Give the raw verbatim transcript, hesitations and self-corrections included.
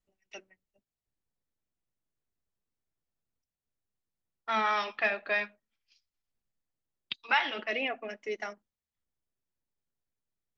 fondamentalmente. Ah, ok, ok. Bello, carino come attività.